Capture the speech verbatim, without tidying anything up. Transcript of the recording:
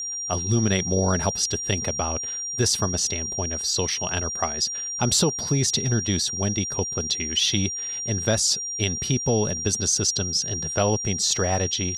illuminate more and help us to think about this from a standpoint of social enterprise. I'm so pleased to introduce Wendy Copeland to you. She invests in people and business systems and developing strategy